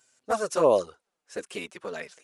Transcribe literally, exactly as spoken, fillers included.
"Not at all," said Katy, politely.